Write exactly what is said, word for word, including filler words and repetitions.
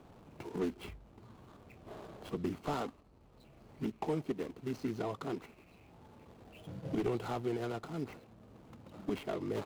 to reach. So be firm, be confident. This is our country. We don't have any other country. We shall make